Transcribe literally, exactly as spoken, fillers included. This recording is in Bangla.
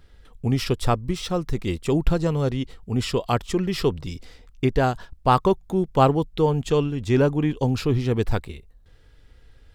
উনিশশো ছাব্বিশ সাল থেকে চৌঠা জানুয়ারী উনিশশো আটচল্লিশ অবধি, এটা পাকোক্কু পার্বত্য অঞ্চল জেলাগুলির অংশ হিসাবে থাকে।